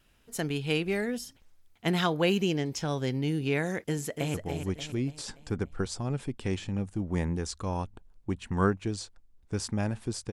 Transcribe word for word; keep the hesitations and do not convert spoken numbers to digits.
and behaviors, and how waiting until the new year is able, which leads to the personification of the wind as God, which merges this manifestation